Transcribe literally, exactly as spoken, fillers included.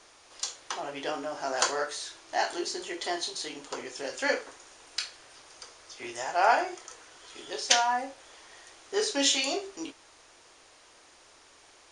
A lot of you don't know how that works. That loosens your tension so you can pull your thread through. Through that eye, through this eye. This machine,